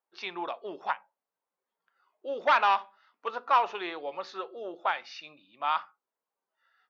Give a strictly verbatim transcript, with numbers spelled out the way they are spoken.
进入了物换。物换呢，不是告诉你我们是物换星移吗？